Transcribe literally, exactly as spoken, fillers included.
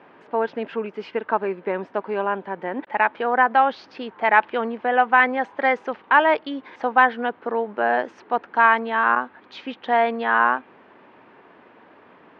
społecznej przy ulicy Świerkowej w Białymstoku Jolanta Den. Terapią radości, terapią niwelowania stresów, ale i, co ważne, próby, spotkania, ćwiczenia.